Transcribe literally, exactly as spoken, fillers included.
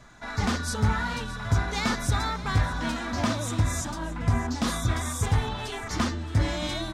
That's all right. That's all right, baby.